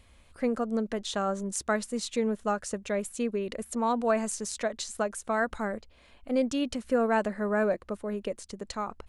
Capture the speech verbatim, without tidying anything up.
crinkled limpet shells and sparsely strewn with locks of dry seaweed, a small boy has to stretch his legs far apart, and indeed to feel rather heroic before he gets to the top.